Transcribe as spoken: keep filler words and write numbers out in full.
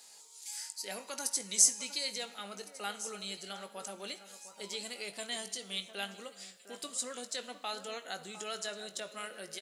So এখন কথা হচ্ছে নিচের দিকে এই যে আমাদের প্ল্যানগুলো নিয়ে দিলাম আমরা কথা বলি। এই যে এখানে এখানে হচ্ছে মেইন প্ল্যানগুলো। প্রথম স্লট হচ্ছে আপনার পাঁচ ডলার আর দুই ডলার যাবে হচ্ছে আপনার যে